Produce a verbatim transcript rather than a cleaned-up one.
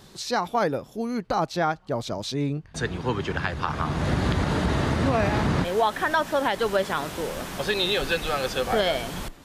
吓坏了，呼吁大家要小心。这你会不会觉得害怕哈？会啊，我看到车牌就不会想要坐了。老师，你已经有认出那个车牌？对。